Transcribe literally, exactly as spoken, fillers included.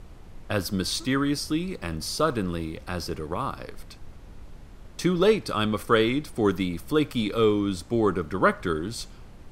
as mysteriously and suddenly as it arrived. Too late, I'm afraid, for the Flaky O's board of directors,